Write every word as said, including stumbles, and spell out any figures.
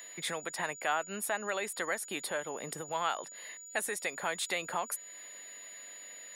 Regional Botanic Gardens and released a rescue turtle into the wild. Assistant coach Dean Cox